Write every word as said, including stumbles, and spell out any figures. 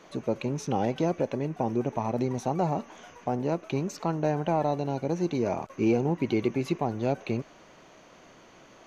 Super kings නායකයා ප්‍රථමයෙන් පන්දුවට පහර දීම සඳහා පංජාබ් කිංස් කණ්ඩායමට ආරාධනා කර සිටියා. ඒ අනුව පිටේට පිසි පංජාබ් කිංස්